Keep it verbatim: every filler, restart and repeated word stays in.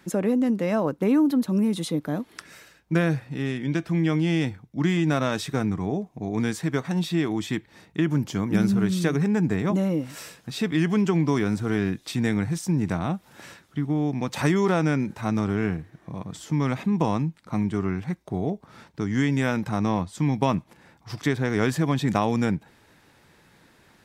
연설을 했는데요. 내용 좀 정리해 주실까요? 네, 윤 대통령이 우리나라 시간으로 오늘 새벽 한 시 오십일 분쯤 연설을 음. 시작을 했는데요. 네. 십일 분 정도 연설을 진행을 했습니다. 그리고 뭐 자유라는 단어를 어, 이십일 번 강조를 했고 또 유엔이라는 단어 이십 번, 국제사회가 십삼 번씩 나오는